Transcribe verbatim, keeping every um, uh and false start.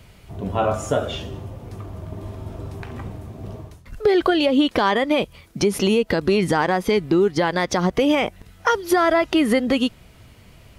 तुम्हारा सच। बिल्कुल यही कारण है जिसलिए कबीर ज़ारा से दूर जाना चाहते हैं। अब ज़ारा की जिंदगी